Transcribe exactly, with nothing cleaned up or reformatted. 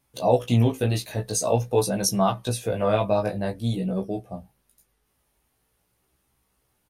Auch die Notwendigkeit des Aufbaus eines Marktes für erneuerbare Energie in Europa.